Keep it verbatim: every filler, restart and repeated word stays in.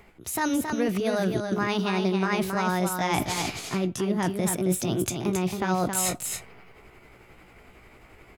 some reveal of my hand and my flaws that I do have this instinct, and I felt